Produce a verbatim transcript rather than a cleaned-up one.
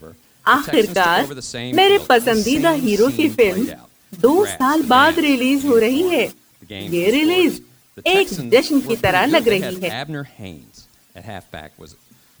आखिरकार मेरे पसंदीदा हीरो की फिल्म दो साल बाद रिलीज हो रही है। ये रिलीज एक जश्न की तरह लग रही है।